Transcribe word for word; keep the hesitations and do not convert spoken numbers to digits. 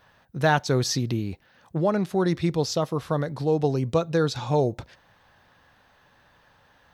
That's O C D. One in forty people suffer from it globally, but there's hope.